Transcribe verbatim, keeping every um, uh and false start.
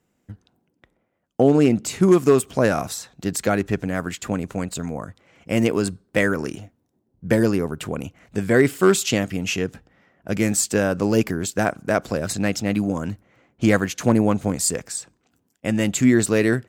Only in two of those playoffs did Scottie Pippen average twenty points or more, and it was barely, barely over twenty. The very first championship against uh, the Lakers, that, that playoffs in nineteen ninety-one, he averaged twenty-one point six. And then two years later,